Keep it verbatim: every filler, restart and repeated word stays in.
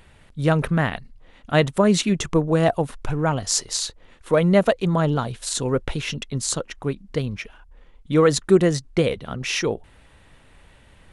Young man, I advise you to beware of paralysis, for I never in my life saw a patient in such great danger. You're as good as dead, I'm sure."